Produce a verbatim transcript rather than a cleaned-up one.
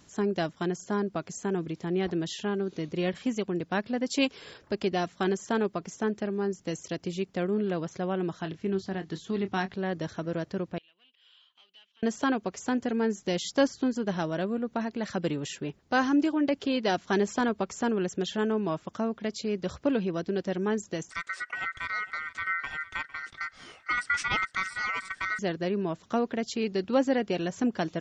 څنګه د افغانستان، پاکستان او بریتانیا د مشرانو د درې اړخیزې غونډې په هکله ده چې پکې د افغانستان او پاکستان ترمنځ د ستراتیژیک تړون له وسلوالو مخالفینو سره د سولې په هکله د خبرو اترو پیلول او د افغانستان او پاکستان ترمنځ د شته ستونزو د هوارولو په هکله خبرې وشوې. په همدې غونډه کې د افغانستان او پاکستان ولسمشرانو موافقه وکړه چې د خپلو هیوادونو ترمنځ د زرداری موافقه وکړه چې د دوه زره دیارلسم کال تر